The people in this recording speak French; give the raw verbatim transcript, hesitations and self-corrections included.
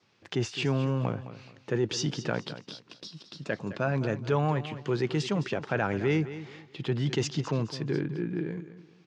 questions, heu, tu as des psys qui t'a qui qui qui qui t'accompagnent là-dedans et tu te poses des questions. Puis après à l'arrivée, tu te dis: «Qu'est-ce qui compte?» c'est de de de